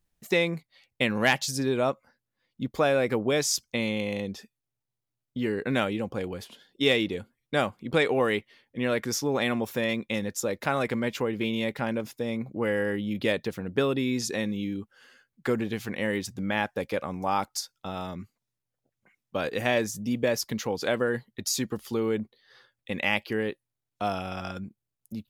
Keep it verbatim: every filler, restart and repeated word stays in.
thing and ratcheted it up. You play like a wisp and you're no, you don't play a wisp. Yeah, you do. No, you play Ori and you're like this little animal thing, and it's like kind of like a Metroidvania kind of thing where you get different abilities and you go to different areas of the map that get unlocked. Um, but it has the best controls ever. It's super fluid and accurate. Uh, you